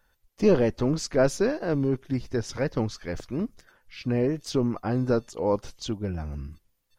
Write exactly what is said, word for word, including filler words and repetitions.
Die Rettungsgasse ermöglicht es Rettungskräften, schnell zum Einsatzort zu gelangen.